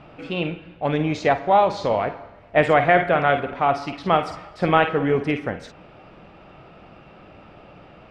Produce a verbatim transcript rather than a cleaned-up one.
him on the New South Wales side, as I have done over the past six months, to make a real difference.